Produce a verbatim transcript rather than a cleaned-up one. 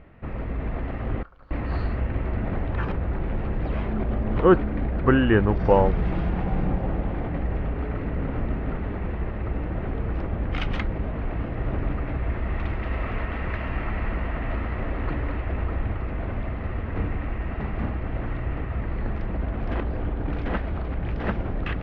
Ой, блин, упал.